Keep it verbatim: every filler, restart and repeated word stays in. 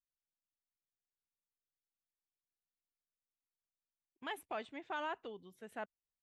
Mas pode me falar tudo. Você sabe?